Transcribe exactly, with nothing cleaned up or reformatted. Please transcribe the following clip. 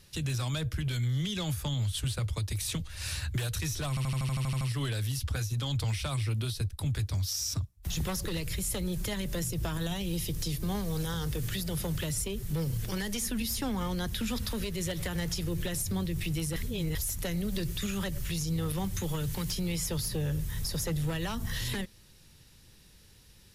et désormais plus de mille enfants sous sa protection. Béatrice Largeau est la vice-présidente en charge de cette compétence. Je pense que la crise sanitaire est passée par là et effectivement, on a un peu plus d'enfants placés. Bon, on a des solutions, hein. On a toujours trouvé des alternatives au placement depuis des années. C'est à nous de toujours être plus innovants pour continuer sur, ce, sur cette voie-là.